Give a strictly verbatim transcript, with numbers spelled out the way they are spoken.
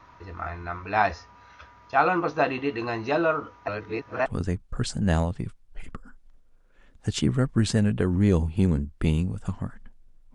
Calon peserta didik dengan jalur was a personality of paper, that she represented a real human being with a heart.